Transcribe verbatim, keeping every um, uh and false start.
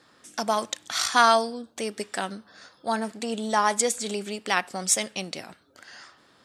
about how they become one of the largest delivery platforms in India.